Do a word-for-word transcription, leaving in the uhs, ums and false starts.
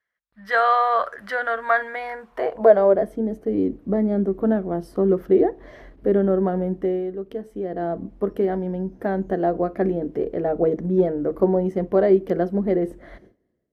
Yo, yo normalmente, bueno, ahora sí me estoy bañando con agua solo fría, pero normalmente lo que hacía era, porque a mí me encanta el agua caliente, el agua hirviendo, como dicen por ahí que las mujeres